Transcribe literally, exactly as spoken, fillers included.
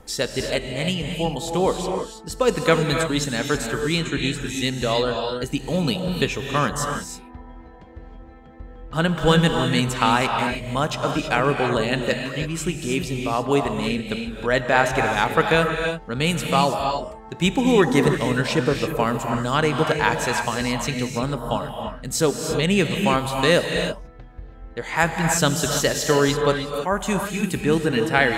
accepted at many informal stores, despite the government's recent efforts to reintroduce the Zim dollar as the only official currency. Unemployment remains high, and much of the arable land that previously gave Zimbabwe the name the breadbasket of Africa remains fallow. The people who were given ownership of the farms were not able to access financing to run the farm, and so many of the farms failed. There have been some success stories, but far too few to build an entire